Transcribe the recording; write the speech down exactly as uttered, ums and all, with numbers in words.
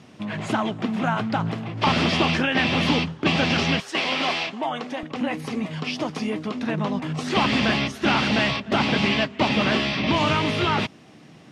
Zalup vrata, ako što krenem po zlu, pitaćeš me sigurno, molim te, reci mi što ti je to trebalo. Shvati me, strah me, da te mi ne pokore, moram znati.